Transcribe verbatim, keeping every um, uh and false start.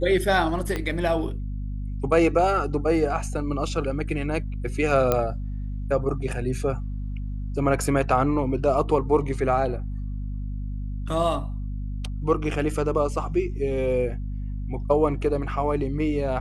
دبي فيها مناطق جميله قوي. دبي بقى، دبي احسن من اشهر الاماكن هناك. فيها فيها برج خليفه، زي ما انك سمعت عنه، ده اطول برج في العالم. اه. برج خليفه ده بقى صاحبي، آه، مكون كده من حوالي مية